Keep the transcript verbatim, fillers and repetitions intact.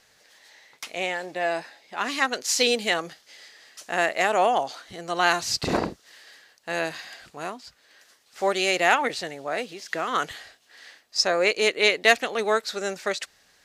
And uh, I haven't seen him uh, at all in the last, uh, well, forty-eight hours anyway. He's gone. So it, it, it definitely works within the first